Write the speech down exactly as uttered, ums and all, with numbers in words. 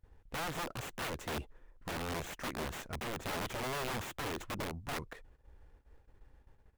There is an austerity rather than strictness about it which a royal spirit would not brook.